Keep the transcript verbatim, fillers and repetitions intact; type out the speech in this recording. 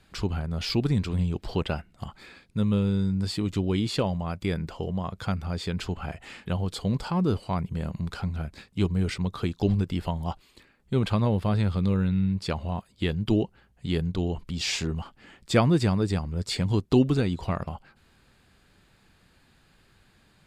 出牌呢，说不定中间有破绽啊。那么那些就微笑嘛，点头嘛，看他先出牌，然后从他的话里面我们看看有没有什么可以攻的地方啊。因为我常常我发现很多人讲话言多，言多必失嘛，讲着讲着讲着前后都不在一块儿了。